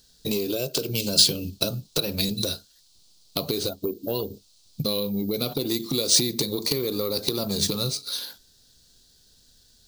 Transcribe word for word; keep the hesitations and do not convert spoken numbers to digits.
Qué la determinación tan tremenda, a pesar de todo. No, muy buena película, sí, tengo que verla ahora que la mencionas.